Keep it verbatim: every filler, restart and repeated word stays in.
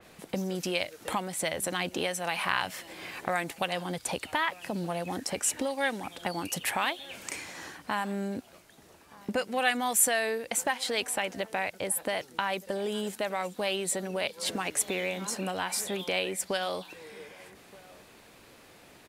immediate promises and ideas that I have around what I want to take back and what I want to explore and what I want to try. Um, but what I'm also especially excited about is that I believe there are ways in which my experience in the last three days will